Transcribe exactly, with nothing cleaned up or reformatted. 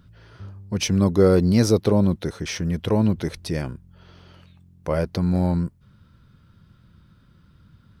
очень много незатронутых, еще не тронутых тем. Поэтому